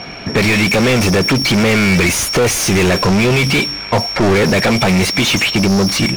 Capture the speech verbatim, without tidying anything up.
periodicamente da tutti i membri stessi della community oppure da campagne specifiche di Mozilla.